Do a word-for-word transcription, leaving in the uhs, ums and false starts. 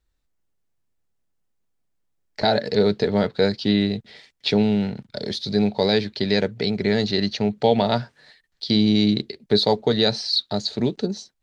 Cara, eu teve uma época que tinha um. Eu estudei num colégio que ele era bem grande, ele tinha um pomar que o pessoal colhia as, as frutas.